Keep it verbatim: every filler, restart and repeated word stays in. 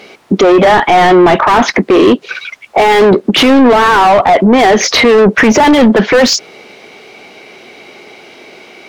data and microscopy. And June Lau at NIST, who presented the first